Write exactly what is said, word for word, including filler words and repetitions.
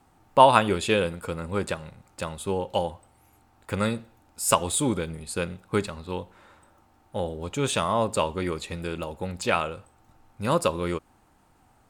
包含有些人可能会讲讲说，哦，可能少数的女生会讲说，哦，我就想要找个有钱的老公嫁了。你要找个有